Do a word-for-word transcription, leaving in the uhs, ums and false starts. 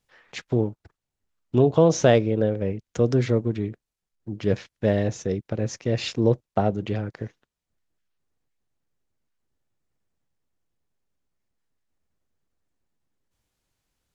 Tipo, não consegue, né, velho? Todo jogo de, de F P S aí parece que é lotado de hacker.